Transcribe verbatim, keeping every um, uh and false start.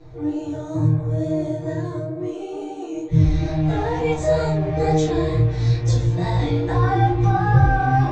Carry on without me. Every time I try to fly, I